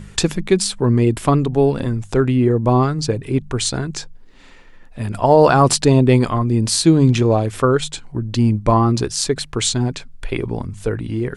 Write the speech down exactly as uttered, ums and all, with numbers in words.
Certificates were made fundable in thirty-year bonds at eight percent, and all outstanding on the ensuing July first were deemed bonds at six percent, payable in thirty years.